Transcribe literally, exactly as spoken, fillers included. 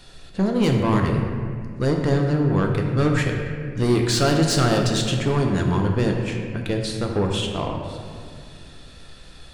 Johnny and Barney laid down their work and motioned the excited scientist to join them on a bench against the horse stalls.